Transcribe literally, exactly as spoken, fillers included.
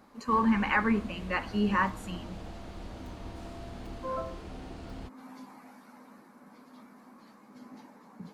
He told him everything that he had seen.